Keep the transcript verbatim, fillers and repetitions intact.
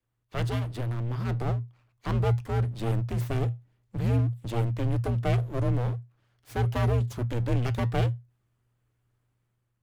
अजय ᱡᱟᱱᱟᱢ ᱢᱟᱦᱟ ᱫᱚ ᱟᱢᱵᱮᱫᱠᱚᱨ ᱡᱚᱭᱚᱱᱛᱤ ᱥᱮ ᱵᱷᱤᱢ ᱡᱚᱭᱚᱱᱛᱤ ᱧᱩᱛᱩᱢ ᱛᱮ ᱩᱨᱩᱢᱚᱜ ᱥᱚᱨᱠᱟᱨᱤ ᱪᱷᱩᱴᱤ ᱫᱤᱱ ᱞᱮᱠᱟᱛᱮ